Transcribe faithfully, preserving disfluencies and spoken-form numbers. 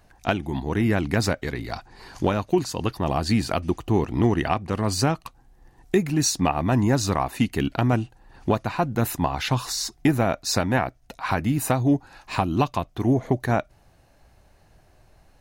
الجمهورية الجزائرية. ويقول صديقنا العزيز الدكتور نوري عبد الرزاق: اجلس مع من يزرع فيك الأمل، وتحدث مع شخص إذا سمعت حديثه حلقت روحك